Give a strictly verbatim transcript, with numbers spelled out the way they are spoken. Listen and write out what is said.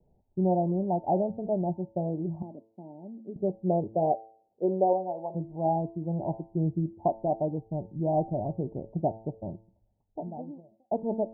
You know what I mean? Like, I don't think I necessarily had a plan. It just meant that in knowing I wanted variety, when an opportunity popped up, I just went, yeah, okay, I'll take it, because that's different. And that was it. Okay, but